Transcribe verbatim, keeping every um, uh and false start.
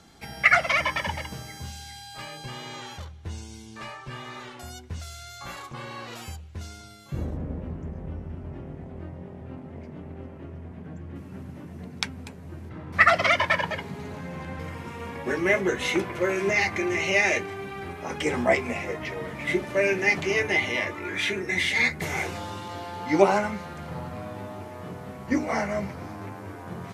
Remember, shoot for the neck and the head. I'll get him right in the head, George. Shoot for the neck and the head. You're shooting a shotgun. You want him? You want him?